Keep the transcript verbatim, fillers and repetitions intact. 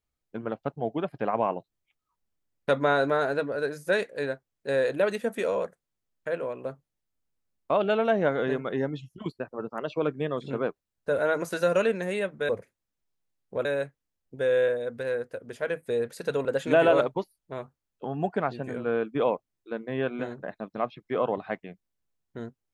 الملفات موجوده فتلعبها على طول. طب ما ما طب ازاي ايه ده؟ آه، اللعبه دي فيها في ار؟ حلو والله. اه لا لا لا، هي هي هي مش فلوس، احنا ما دفعناش ولا جنيه انا مم. والشباب. طب انا مثلا ظهر لي ان هي ب ولا ب... ب... مش عارف ب ستة دولار، ده عشان لا الفي لا لا ار. بص، اه، ممكن عشان الفي ار. الفي ار، لان هي اللي امم احنا احنا ما بنلعبش في في ار ولا حاجه يعني.